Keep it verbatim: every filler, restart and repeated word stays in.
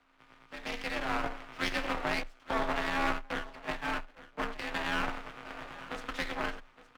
They make it in uh, three different lengths, twelve and a half, thirteen and a half, fourteen and a half. This particular one